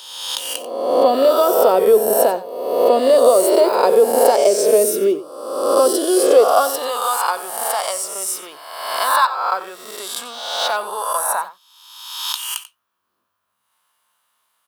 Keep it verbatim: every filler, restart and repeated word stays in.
From Lagos to Abeokuta From Lagos, take Abeokuta Expressway. Continue straight onto Lagos-Abeokuta Expressway. Enter Abeokuta through Shango Ota.